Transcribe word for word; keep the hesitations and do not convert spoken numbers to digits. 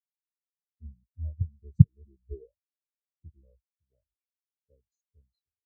And Calvin was a little boy. He loved to watch Bud Spencer.